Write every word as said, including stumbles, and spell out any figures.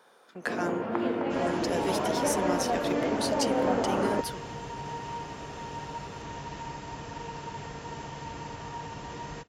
kann. Und äh, wichtig ist immer, sich auf die positiven Dinge zu